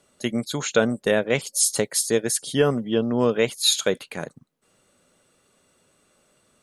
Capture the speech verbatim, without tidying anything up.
Im Zustand der Rechtstexte riskieren wir nur Rechtsstreitigkeiten.